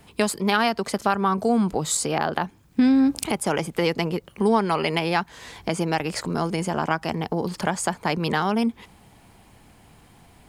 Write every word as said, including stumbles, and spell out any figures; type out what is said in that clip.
Jos ne ajatukset varmaan kumpus sieltä, hmm. että se oli sitten jotenkin luonnollinen ja esimerkiksi kun me oltiin siellä Rakenne Ultrassa, tai minä olin,